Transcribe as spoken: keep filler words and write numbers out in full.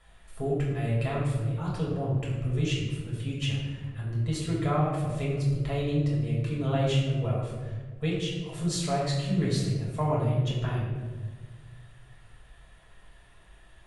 Thought may account for the utter want of provision for the future and the disregard for things pertaining to the accumulation of wealth, which often strikes curiously the foreigner in Japan.